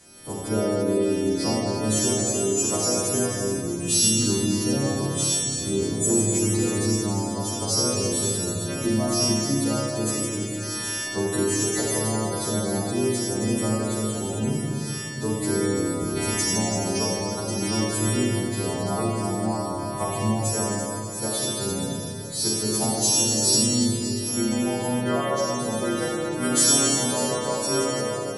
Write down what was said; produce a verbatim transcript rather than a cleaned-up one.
Donc euh, les gens ont bien sûr ce passage à faire de civil au militaire, et nous autres, je veux dans, dans ce passage, cette démarche d'études à la sécurité. Donc euh, sur quatre-vingts personnes volontiers, cette année, vingt personnes sont venues. Donc euh, effectivement, on va avoir un niveau privé, donc euh, on arrive normalement à rapidement faire, faire cette, cette transition civile.